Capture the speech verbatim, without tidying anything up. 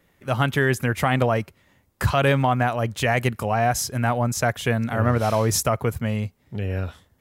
the hunters, and they're trying to like cut him on that like jagged glass in that one section. I remember that always stuck with me. Yeah.